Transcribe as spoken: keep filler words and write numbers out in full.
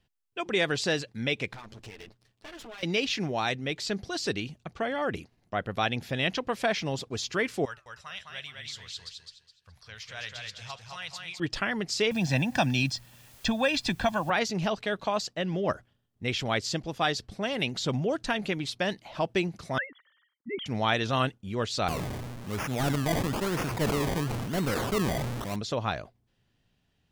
Nobody ever says make it complicated. That is why Nationwide makes simplicity a priority by providing financial professionals with straightforward or client-ready resources. From clear strategies to help clients meet retirement savings and income needs to ways to cover rising healthcare costs and more. Nationwide simplifies planning so more time can be spent helping clients. Nationwide is on your side. Nationwide Investment Services Corporation, member FINRA, Columbus, Ohio.